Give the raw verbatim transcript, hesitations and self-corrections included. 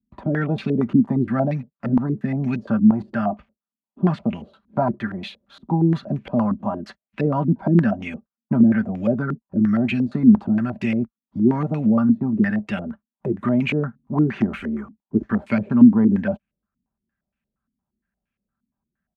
tirelessly to keep things running, everything would suddenly stop. Hospitals, factories, schools, and power plants, they all depend on you. No matter the weather, emergency, or time of day, you're the ones who get it done. At Grainger, we're here for you with professional-grade industrial